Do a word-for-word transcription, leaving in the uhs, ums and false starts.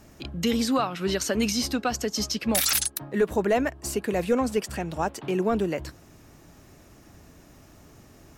dérisoire. Je veux dire, ça n'existe pas statistiquement. Le problème, c'est que la violence d'extrême droite est loin de l'être.